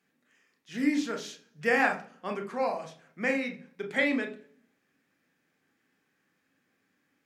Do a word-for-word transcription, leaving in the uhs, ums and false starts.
Jesus' death on the cross made the payment